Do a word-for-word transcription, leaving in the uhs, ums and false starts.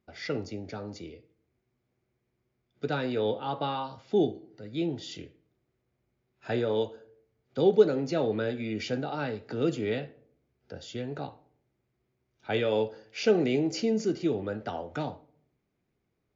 圣经章节，不但有阿爸父的应许，还有都不能叫我们与神的爱隔绝的宣告，还有圣灵亲自替我们祷告，